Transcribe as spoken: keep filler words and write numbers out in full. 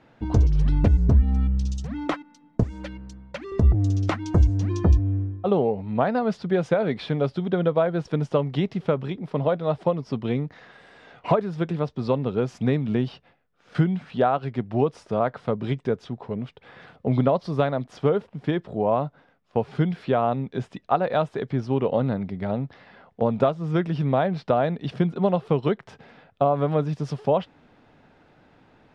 Hallo, mein Name ist Tobias Herwig. Schön, dass du wieder mit dabei bist, wenn es darum geht, die Fabriken von heute nach vorne zu bringen. Heute ist wirklich was Besonderes, nämlich fünf Jahre Geburtstag Fabrik der Zukunft. Um genau zu sein, am zwölften Februar vor fünf Jahren ist die allererste Episode online gegangen. Und das ist wirklich ein Meilenstein. Ich finde es immer noch verrückt, äh, wenn man sich das so vorstellt.